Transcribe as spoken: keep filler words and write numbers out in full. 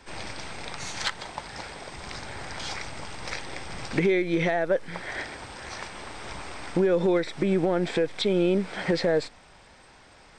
But here you have it. Wheel Horse B one fifteen. This has